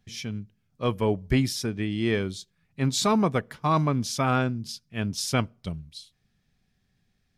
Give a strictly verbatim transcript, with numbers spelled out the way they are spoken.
of obesity is and some of the common signs and symptoms.